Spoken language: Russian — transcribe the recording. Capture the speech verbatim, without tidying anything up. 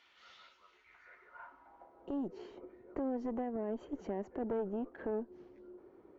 ich тоже давай сейчас подойди к